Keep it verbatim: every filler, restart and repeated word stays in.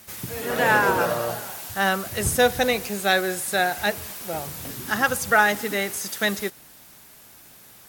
Um, it's so funny because I was, uh, I, well, I have a sobriety date, it's the twentieth.